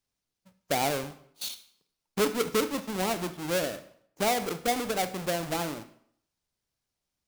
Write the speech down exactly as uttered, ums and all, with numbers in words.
Sorry. Take what, take what you want, what you wear. Tell, tell me that I condone violence.